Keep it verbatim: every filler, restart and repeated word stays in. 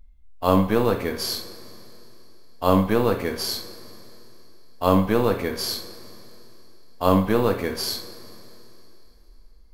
umbilicus, umbilicus, umbilicus, umbilicus.